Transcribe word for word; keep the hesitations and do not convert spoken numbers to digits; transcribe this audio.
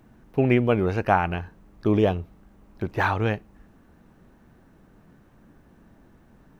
พรุ่งนี้วันหยุดราชการนะดูเรียงหยุดยาวด้วย